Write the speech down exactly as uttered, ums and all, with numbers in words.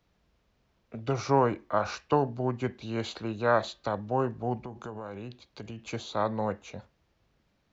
джой а что будет если я с тобой буду говорить три часа ночи